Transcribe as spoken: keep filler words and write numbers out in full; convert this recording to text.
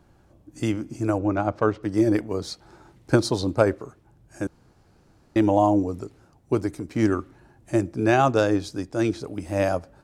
You know, when I first began, it was pencils and paper, and came along with the, with the computer. And nowadays, the things that we have